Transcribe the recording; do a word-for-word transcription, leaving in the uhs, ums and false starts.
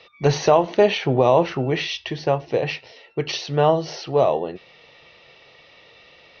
The selfish Welsh wish to sell fish, which smells well when